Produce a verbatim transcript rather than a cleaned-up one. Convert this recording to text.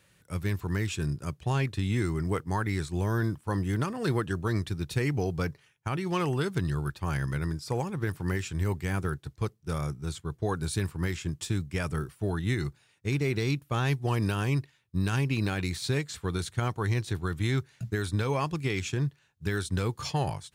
of information applied to you and what Marty has learned from you, not only what you're bringing to the table, but how do you want to live in your retirement? I mean, it's a lot of information he'll gather to put uh, this report, this information together for you. eight eight eight, five one nine, nine zero nine six for this comprehensive review. There's no obligation. There's no cost.